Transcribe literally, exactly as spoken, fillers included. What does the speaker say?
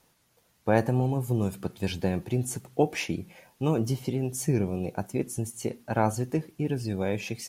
Поэтому мы вновь подтверждаем принцип общей, но дифференцированной ответственности развитых и развивающихся